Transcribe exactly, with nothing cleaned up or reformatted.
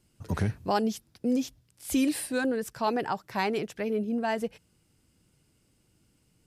Okay. War nicht, nicht zielführend und es kamen auch keine entsprechenden Hinweise.